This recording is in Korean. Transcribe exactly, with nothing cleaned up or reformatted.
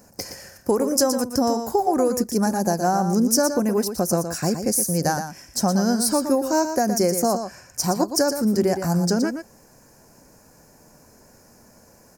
보름 전부터 콩으로 듣기만 하다가 문자 보내고 싶어서 가입했습니다. 저는 석유화학단지에서 작업자분들의 안전을